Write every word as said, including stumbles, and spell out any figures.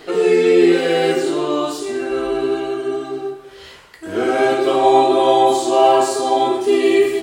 Priez aux cieux, que ton nom soit sanctifié.